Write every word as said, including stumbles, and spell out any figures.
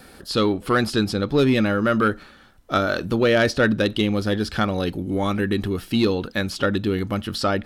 So, for instance, in Oblivion, I remember uh, the way I started that game was I just kind of like wandered into a field and started doing a bunch of side